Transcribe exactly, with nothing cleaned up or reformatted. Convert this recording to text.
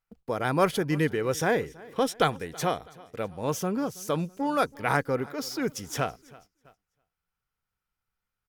परामर्श दिने व्यवसाय फस्टाउँदैछ र मसँग सम्पूर्ण ग्राहकहरूको सूची छ।